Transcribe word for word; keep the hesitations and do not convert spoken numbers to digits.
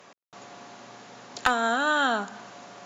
А, -а, -а!